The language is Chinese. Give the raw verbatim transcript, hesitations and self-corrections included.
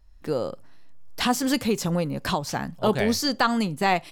个他是不是可以成为你的靠山， okay. 而不是当你在